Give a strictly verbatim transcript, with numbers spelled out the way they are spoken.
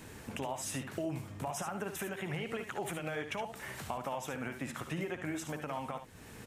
Entlassung um. Was ändert es vielleicht im Hinblick auf einen neuen Job? Auch das wollen wir heute diskutieren. Grüß euch miteinander.